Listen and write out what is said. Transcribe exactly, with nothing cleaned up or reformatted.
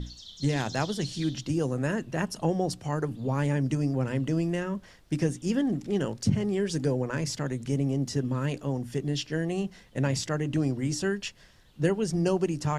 Yeah, that was a huge deal, and that that's almost part of why I'm doing what I'm doing now, because even, you know, ten years ago when I started getting into my own fitness journey and I started doing research, there was nobody talking